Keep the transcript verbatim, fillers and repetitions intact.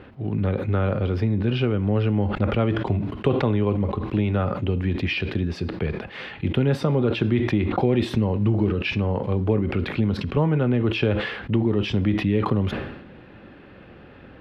na, na razini države možemo napraviti kom, totalni odmak od plina do dvije tisuće trideset pete. I to ne samo da će biti korisno dugoročno u borbi protiv klimatskih promjena, nego će dugoročno biti i ekonomski